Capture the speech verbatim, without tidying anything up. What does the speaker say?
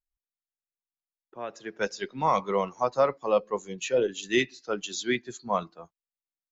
Patri Patrick Magro nħatar bħala l-Provinċjal il-ġdid tal-Ġiżwiti f'Malta.